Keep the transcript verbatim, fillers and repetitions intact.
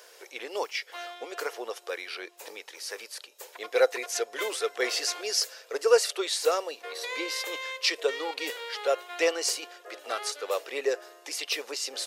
или «Ночь». У микрофона в Париже Дмитрий Савицкий. Императрица блюза Бесси Смис родилась в той самой из песни Чаттануги, штат Теннесси, пятнадцатого апреля тысяча восемьсот